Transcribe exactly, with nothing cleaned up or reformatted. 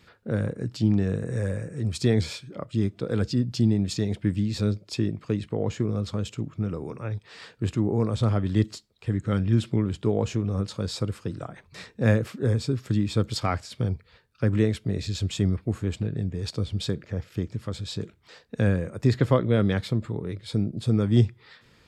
øh, dine øh, investeringsobjekter, eller dine investeringsbeviser til en pris på over syv hundrede og halvtreds tusind eller under. Ikke? Hvis du er under, så har vi lidt, kan vi gøre en lille smule. Hvis du er over syv hundrede og halvtreds, så er det fri leg. Øh, fordi så betragtes man reguleringsmæssigt som semiprofessionel investor, som selv kan fægte for sig selv. Øh, og det skal folk være opmærksom på. Ikke? Så, så når vi